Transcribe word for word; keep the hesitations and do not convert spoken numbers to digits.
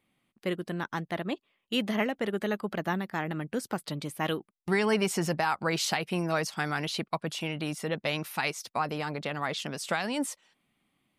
పెరుగుతున్న అంతరమే ఈ ధరల పెరుగుదలకు ప్రధాన కారణమంటూ స్పష్టం చేశారు. Really, this is about reshaping those home ownership opportunities that are being faced by the younger generation of Australians.